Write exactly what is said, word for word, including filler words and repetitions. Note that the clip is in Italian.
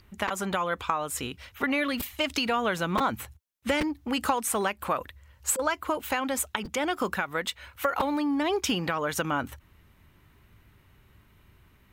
one thousand dollars policy for nearly fifty dollars a month. Then we called SelectQuote. SelectQuote found us identical coverage for only nineteen dollars a month.